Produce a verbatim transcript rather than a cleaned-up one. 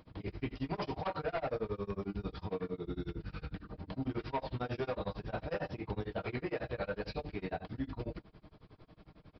Et effectivement, je crois que là, euh, notre euh, coup de force majeur dans cette affaire, c'est qu'on est arrivé à faire la version qui est la plus complète.